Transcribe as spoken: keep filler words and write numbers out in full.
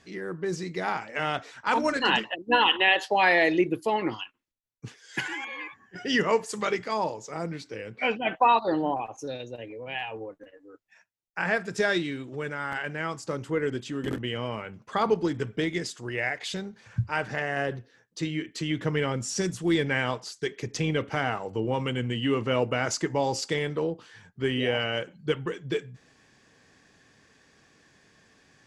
You're a busy guy. Uh, I I'm wanted not, to. I'm not. And that's why I leave the phone on. You hope somebody calls. I understand. Because my father-in-law says, like, well, whatever. I have to tell you, when I announced on Twitter that you were going to be on, probably the biggest reaction I've had to you to you coming on since we announced that Katina Powell, the woman in the U of L basketball scandal, the yeah. uh, the, the